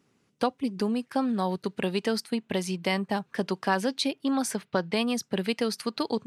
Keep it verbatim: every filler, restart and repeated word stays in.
Топли думи към новото правителство и президента, като каза, че има съвпадение с правителството от